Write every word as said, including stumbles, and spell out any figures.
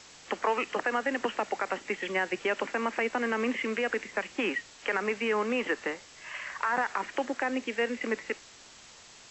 Το, προβλ... το θέμα δεν είναι πώς θα αποκαταστήσεις μια αδικία, το θέμα θα ήταν να μην συμβεί από της αρχής και να μην διαιωνίζεται. Άρα αυτό που κάνει η κυβέρνηση με τις